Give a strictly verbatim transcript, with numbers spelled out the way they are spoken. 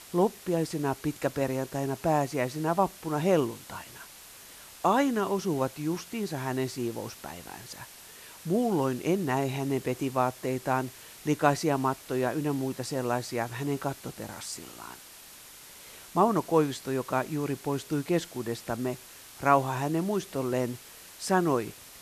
loppiaisena, pitkäperjantaina, pääsiäisenä, vappuna, helluntaina. Aina osuvat justiinsa hänen siivouspäivänsä. Muulloin en näe hänen petivaatteitaan, likaisia mattoja ynnä muita sellaisia hänen kattoterasillaan. Mauno Koivisto, joka juuri poistui keskuudestamme, rauha hänen muistolleen, sanoi,